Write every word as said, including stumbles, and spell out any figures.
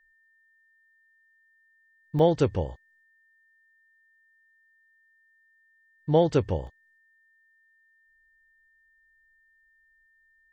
Multiple. Multiple.